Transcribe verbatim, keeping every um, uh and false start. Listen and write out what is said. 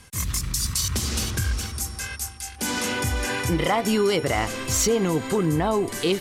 Ràdio Ebre, cent u punt nou F